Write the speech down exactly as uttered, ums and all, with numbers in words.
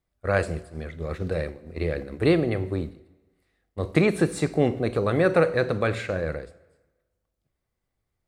разница между ожидаемым и реальным временем, вы едете. Но тридцать секунд на километр – это большая разница.